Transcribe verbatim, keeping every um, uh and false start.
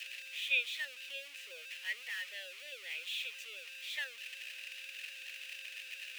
是上天所传达的未来世界。上